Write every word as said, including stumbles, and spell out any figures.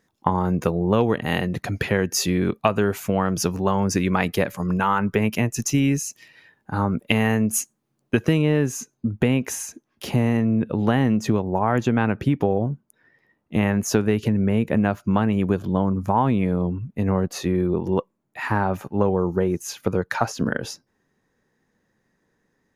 on the lower end compared to other forms of loans that you might get from non-bank entities. Um, and the thing is, banks can lend to a large amount of people, and so they can make enough money with loan volume in order to l- have lower rates for their customers.